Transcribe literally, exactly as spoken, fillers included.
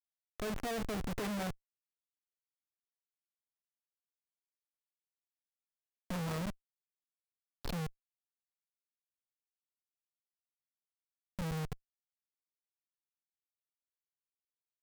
Pode falar para você terminar. Uhum. Sim. Uhum.